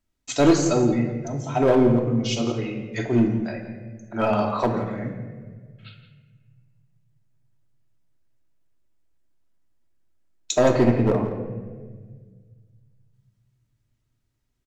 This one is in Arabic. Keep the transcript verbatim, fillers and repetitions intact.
مفترس قوي يعني، فاهم؟ فحلو قوي بياكل من الشجر، ياكل حاجه خضرا، فاهم؟ اه كده كده اه.